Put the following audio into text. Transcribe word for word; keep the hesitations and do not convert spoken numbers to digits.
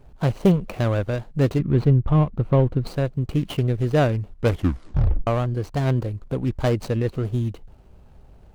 I think, however, that it was in part the fault of certain teaching of his own, better our understanding, that we paid so little heed.